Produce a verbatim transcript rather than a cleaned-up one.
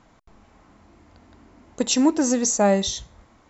почему ты зависаешь